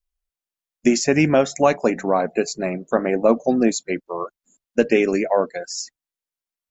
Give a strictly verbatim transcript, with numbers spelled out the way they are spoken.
The city most likely derived its name from a local newspaper, the "Daily Argus".